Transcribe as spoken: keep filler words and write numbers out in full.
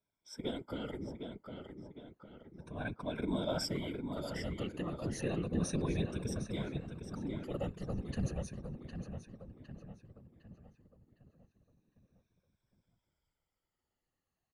Se quedan con el ritmo, se quedan con el ritmo, se quedan con el ritmo. Tomarán como el ritmo de base y considerando el tema, considerando como ese movimiento que se hace, movimiento que se hace importante cuando escuchan esa canción, cuando escuchan esa canción, cuando escuchan esa canción.